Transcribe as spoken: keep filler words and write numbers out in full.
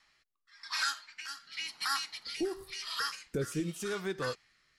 Da sind sie ja wieder.